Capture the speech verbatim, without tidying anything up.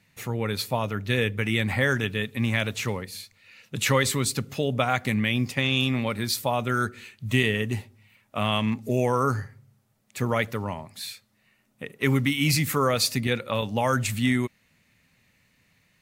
for what his father did, but he inherited it and he had a choice. The choice was to pull back and maintain what his father did, um, or to right the wrongs. It would be easy for us to get a large view